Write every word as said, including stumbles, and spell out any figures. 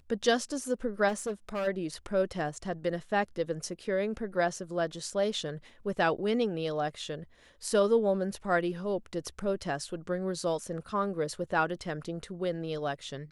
But just as the Progressive Party's protest had been effective in securing progressive legislation without winning the election, so the Woman's Party hoped its protest would bring results in Congress without attempting to win the election.